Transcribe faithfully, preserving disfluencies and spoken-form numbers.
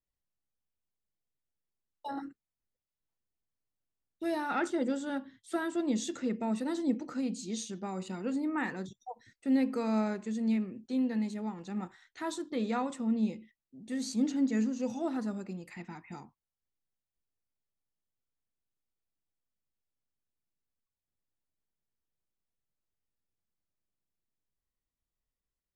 对呀，而且就是虽然说你是可以报销，但是你不可以及时报销。就是你买了之后，就那个就是你订的那些网站嘛，它是得要求你就是行程结束之后，它才会给你开发票。